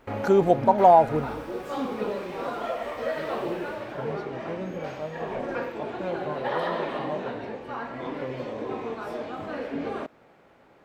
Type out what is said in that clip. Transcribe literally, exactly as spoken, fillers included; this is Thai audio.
คือผมต้องรอคุณ